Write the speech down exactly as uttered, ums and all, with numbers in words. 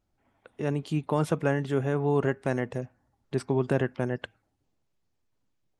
यानी कि कौन सा प्लेनेट जो है वो रेड प्लेनेट है, जिसको बोलते हैं रेड प्लेनेट।